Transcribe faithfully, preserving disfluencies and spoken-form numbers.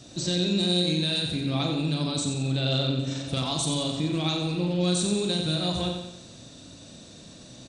أرسلنا إلى فرعون رسولا فعصى فرعون الرسول فأخذ